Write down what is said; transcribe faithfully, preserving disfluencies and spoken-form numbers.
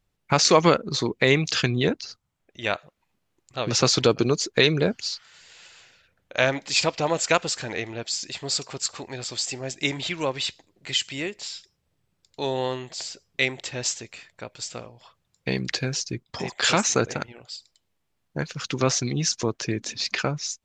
Hast du aber so Aim trainiert? Ja, habe Was ich. hast du da benutzt? Aim Labs? Ähm, ich glaube, damals gab es kein Aim Labs. Ich muss so kurz gucken, wie das auf Steam heißt. Aim Hero habe ich gespielt und Aim-Tastic gab es da auch. Aim Tastic. Boah, krass, Aim-Tastic und Alter. Aim Heroes. Einfach, du warst im E-Sport tätig. Krass.